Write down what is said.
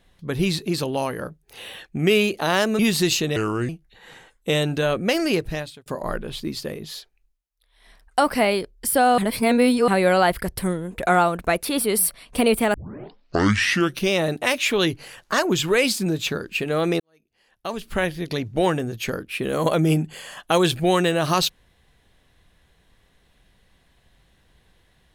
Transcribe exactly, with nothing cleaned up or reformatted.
but he's he's a lawyer. Me, I'm a musician and uh, mainly a pastor for artists these days. Okay, so remember you how your life got turned around by Jesus. Can you tell us? I sure can. Actually, I was raised in the church, you know. I mean, like, I was practically born in the church, you know. I mean, I was born in a hospital.